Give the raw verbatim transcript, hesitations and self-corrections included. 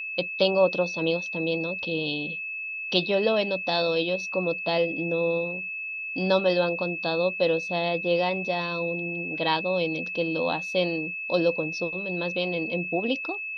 eh, tengo otros amigos también, ¿no? Que, que yo lo he notado, ellos como tal no, no me lo han contado, pero o sea, llegan ya a un grado en el que lo hacen o lo consumen más bien en, en público